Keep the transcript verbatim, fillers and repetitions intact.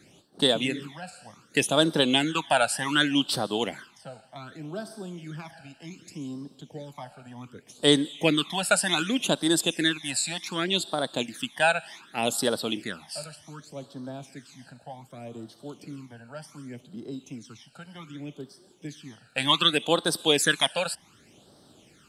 que, había, que estaba entrenando para ser una luchadora. So, uh, in wrestling, you have to be eighteen to qualify for the Olympics. En, cuando tú estás en la lucha, tienes que tener dieciocho años para calificar hacia las Olimpiadas. Other sports like gymnastics, you can qualify at age fourteen, but in wrestling, you have to be eighteen. So she couldn't go to the Olympics this year. En otros deportes puede ser catorce.